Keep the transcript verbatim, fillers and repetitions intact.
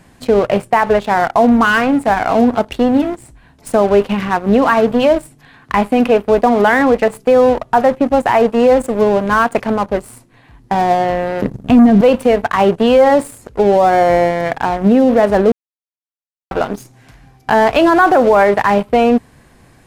to establish our own minds, our own opinions, so we can have new ideas. I think if we don't learn, we just steal other people's ideas, we will not come up with uh, innovative ideas or uh, new resolution problems. Uh, in another word, I think